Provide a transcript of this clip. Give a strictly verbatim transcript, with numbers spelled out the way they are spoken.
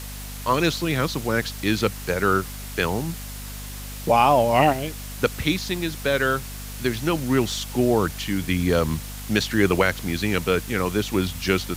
honestly, House of Wax is a better film. Wow, all right. The pacing is better. There's no real score to the um, Mystery of the Wax Museum, but, you know, this was just a,